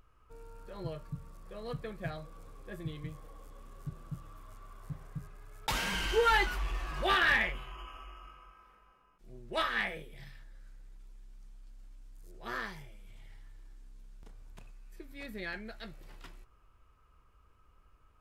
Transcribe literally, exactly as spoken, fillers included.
Don't look. Don't look, don't tell. Doesn't need me. What? Why? Why? Why? It's confusing. I'm, I'm